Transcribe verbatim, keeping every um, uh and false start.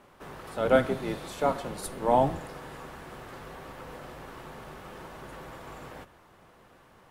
So don't get the instructions wrong.